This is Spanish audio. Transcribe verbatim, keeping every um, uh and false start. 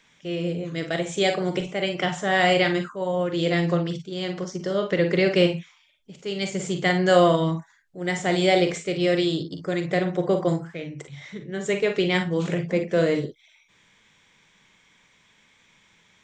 que me parecía como que estar en casa era mejor y eran con mis tiempos y todo, pero creo que estoy necesitando una salida al exterior y, y conectar un poco con gente. No sé qué opinás vos respecto del...